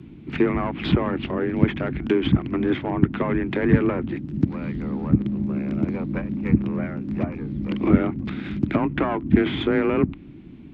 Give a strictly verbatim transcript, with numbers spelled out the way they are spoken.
Feeling awful sorry for you and wished I could do something, and just wanted to call you and tell you I loved you. Well, you're a wonderful man. I got a bad case of laryngitis, but... Well, don't talk, just say a little